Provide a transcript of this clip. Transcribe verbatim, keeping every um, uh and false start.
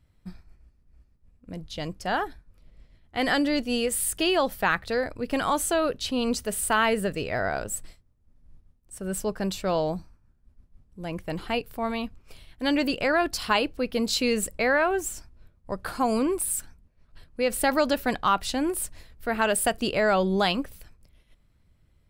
magenta. And under the scale factor, we can also change the size of the arrows. So this will control length and height for me. And under the arrow type, we can choose arrows or cones. We have several different options for how to set the arrow length.